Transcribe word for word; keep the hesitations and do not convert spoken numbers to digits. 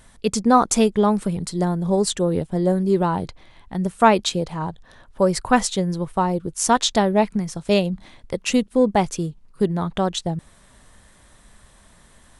It did not take long for him to learn the whole story of her lonely ride and the fright she had had, for his questions were fired with such directness of aim that truthful Betty could not dodge them.